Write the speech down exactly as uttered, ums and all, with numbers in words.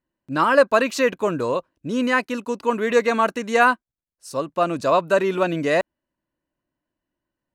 ನಾಳೆ ಪರೀಕ್ಷೆ ಇಟ್ಕೊಂಡು ನೀನ್ಯಾಕ್ ಇಲ್ಲ್ ಕೂತ್ಕೊಂಡ್ ವೀಡಿಯೋ ಗೇಮ್ ಆಡ್ತಿದ್ಯಾ? ಸ್ವಲ್ಪನೂ ಜವಾಬ್ದಾರಿ ಇಲ್ವಾ ನಿಂಗೆ?